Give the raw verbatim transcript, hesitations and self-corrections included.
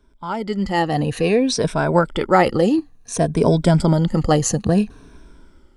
"I didn't have any fears if I worked it rightly," said the old gentleman complacently.